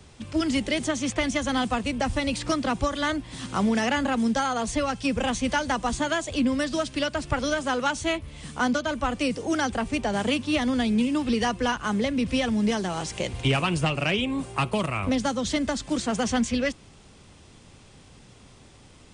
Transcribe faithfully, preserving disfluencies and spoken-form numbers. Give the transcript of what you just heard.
punts i tretze assistències en el partit de Phoenix contra Portland, amb una gran remuntada del seu equip, recital de passades i només dues pilotes perdudes del base en tot el partit. Una altra fita de Ricky en una inoblidable amb l'M V P al Mundial de Bàsquet. I abans del raïm, a córrer. Més de dues-centes curses de Sant Silvestre